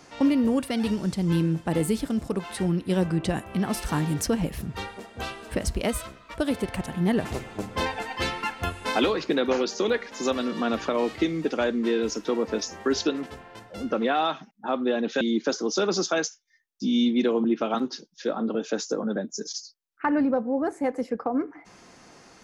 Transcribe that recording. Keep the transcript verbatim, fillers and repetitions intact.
um den notwendigen Unternehmen bei der sicheren Produktion ihrer Güter in Australien zu helfen. Für S B S berichtet Katharina Löff. Hallo, ich bin der Boris Zolek. Zusammen mit meiner Frau Kim betreiben wir das Oktoberfest Brisbane. Unterm Jahr haben wir eine Feste, die Festival Services heißt, die wiederum Lieferant für andere Feste und Events ist. Hallo lieber Boris, herzlich willkommen.